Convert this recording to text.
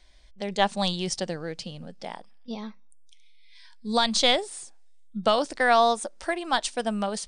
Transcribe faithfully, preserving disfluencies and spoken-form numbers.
They're definitely used to the routine with dad. Yeah. Lunches. Both girls, pretty much for the most